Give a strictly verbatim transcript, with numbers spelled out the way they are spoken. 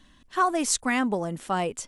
How they scramble and fight.